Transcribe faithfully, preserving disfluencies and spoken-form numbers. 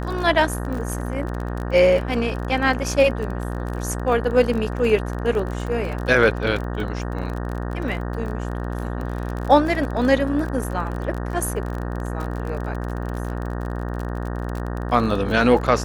Bunlar aslında sizin e, hani genelde şey duymuşsunuzdur. Sporda böyle mikro yırtıklar oluşuyor ya. Evet evet duymuştum onu. Değil mi? Duymuştunuz. Onların onarımını hızlandırıp kas yapımını hızlandırıyor baktığınızda. Anladım. Yani o kas